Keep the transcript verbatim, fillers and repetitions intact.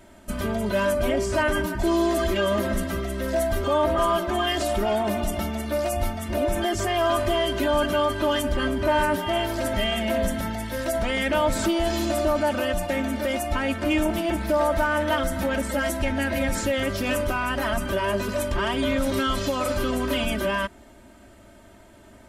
Pura es San Tulio, como nuestro, un deseo que yo noto en tanta gente, pero siento de repente hay que unir toda la fuerza, que nadie se eche para atrás, hay una oportunidad.